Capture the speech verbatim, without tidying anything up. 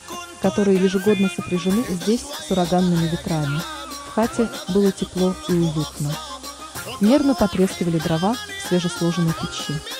которые ежегодно сопряжены здесь с ураганными ветрами. В хате было тепло и уютно. Мерно потрескивали дрова в свежесложенной печи.